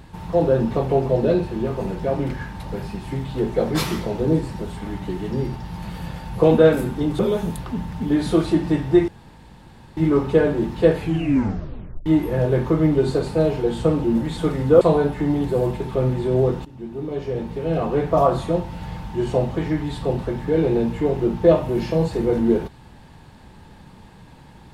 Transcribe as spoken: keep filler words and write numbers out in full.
Condamne. Quand on condamne, ça veut dire qu'on a perdu. Ben, c'est celui qui a perdu qui est condamné, c'est pas celui qui a gagné. Condamne in somme les sociétés d'économie locale et C A F I à la commune de Sassenage la somme de huit solidaires, cent vingt-huit mille quatre-vingt-dix euros à titre de dommages et intérêts en réparation de son préjudice contractuel à nature de perte de chance évaluée